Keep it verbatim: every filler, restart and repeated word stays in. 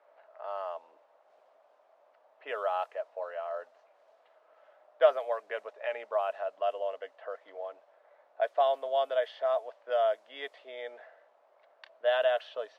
um, Peter Rock at four yards. Doesn't work good with any broadhead, let alone a big turkey one. I found the one that I shot with the guillotine. That actually